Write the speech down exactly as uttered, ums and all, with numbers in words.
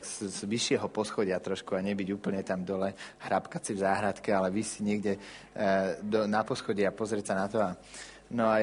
z, z vyššieho poschodia trošku a nebyť úplne tam dole, hrabkať si v záhradke, ale vy si niekde e, do, na poschodí a pozrieť sa na to. A, no a